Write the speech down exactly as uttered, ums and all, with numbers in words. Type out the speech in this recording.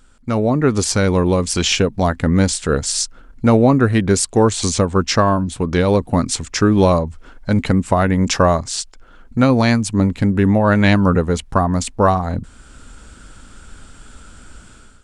No wonder the sailor loves his ship like a mistress. No wonder he discourses of her charms with the eloquence of true love and confiding trust. No landsman can be more enamored of his promised bride.